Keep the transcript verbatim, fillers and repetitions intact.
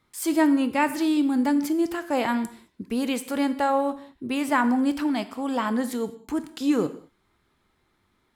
सिगांनि गाज्रि मोन्दांथिनि थाखाय आं बे रेस्टुरेन्टाव बे जामुंनि थावनायखौ लानो जोबोद गियो।